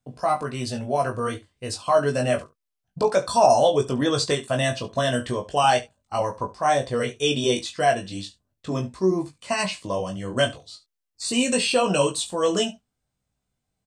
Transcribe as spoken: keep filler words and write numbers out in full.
properties in Waterbury is harder than ever. Book a call with the Real Estate Financial Planner to apply our proprietary eighty-eight strategies to improve cash flow on your rentals. See the show notes for a link